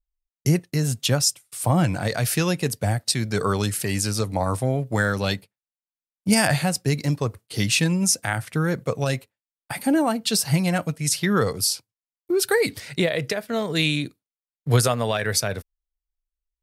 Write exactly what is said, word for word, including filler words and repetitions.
it is just fun. I, I feel like it's back to the early phases of Marvel where like, yeah, it has big implications after it, but like, I kind of like just hanging out with these heroes. It was great. Yeah, it definitely was on the lighter side of